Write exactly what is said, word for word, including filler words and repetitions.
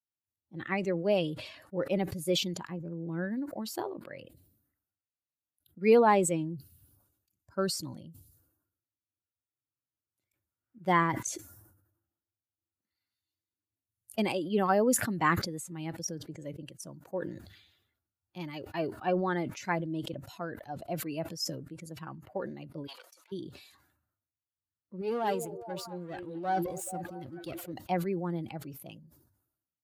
And either way, we're in a position to either learn or celebrate. Realizing personally that, and I, you know, I always come back to this in my episodes because I think it's so important. And I, I, I want to try to make it a part of every episode because of how important I believe it to be. Realizing personally that love is something that we get from everyone and everything.